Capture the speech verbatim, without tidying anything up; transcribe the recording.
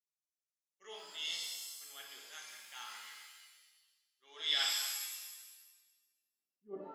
พรุ่งนี้เป็นวันหยุดราชการรู้หรือยังหยุด